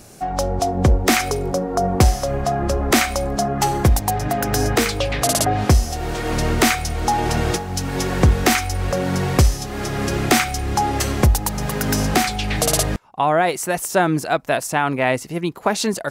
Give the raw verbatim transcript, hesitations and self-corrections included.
All right, so that sums up that sound, guys. If you have any questions or